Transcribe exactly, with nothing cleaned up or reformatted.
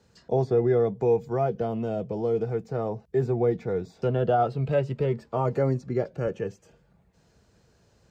Also, we are above, right down there, below the hotel, is a Waitrose. So no doubt some Percy pigs are going to be get purchased.